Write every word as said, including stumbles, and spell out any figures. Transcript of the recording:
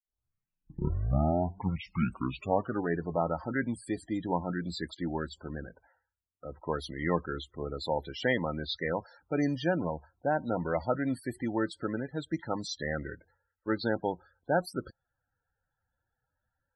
American speakers talk at a rate of about one hundred fifty to one hundred sixty words per minute. Of course, New Yorkers put us all to shame on this scale, but in general, that number, one hundred fifty words per minute, has become standard. For example, that's the